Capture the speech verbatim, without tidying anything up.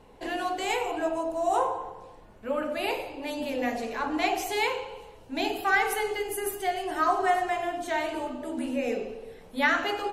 होते हैं उन लोगों को रोड पे नहीं खेलना चाहिए। अब नेक्स्ट है make five sentences telling how well mannered child ought to behave. यहाँ पे तुम